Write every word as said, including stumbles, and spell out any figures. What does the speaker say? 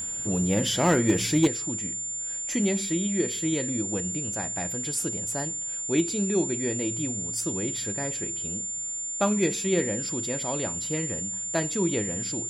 五年十二月失业数据，去年十一月失业率稳定在 百分之四点三， 为近六个月内第五次维持该水平。当月失业人数减少两千人，但就业人数